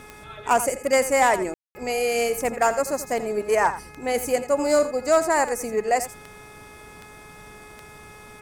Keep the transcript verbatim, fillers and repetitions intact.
hace trece años, me, sembrando sostenibilidad. Me siento muy orgullosa de recibirla.